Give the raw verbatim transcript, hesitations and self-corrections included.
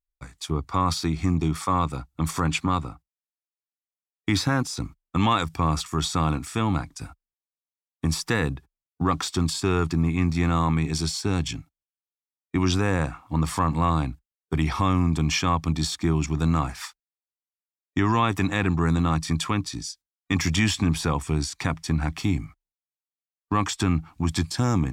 to a Parsi Hindu father and French mother. He's handsome and might have passed for a silent film actor. Instead, Ruxton served in the Indian Army as a surgeon. It was there, on the front line, that he honed and sharpened his skills with a knife. He arrived in Edinburgh in the nineteen twenties, introducing himself as Captain Hakim. Ruxton was determined